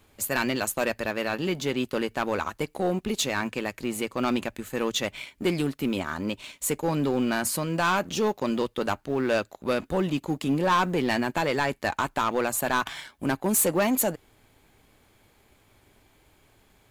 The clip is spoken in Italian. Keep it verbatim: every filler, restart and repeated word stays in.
Resterà nella storia per aver alleggerito le tavolate, complice anche la crisi economica più feroce degli ultimi anni. Secondo un sondaggio condotto da Paul, Polly Cooking Lab, il Natale Light a tavola sarà una conseguenza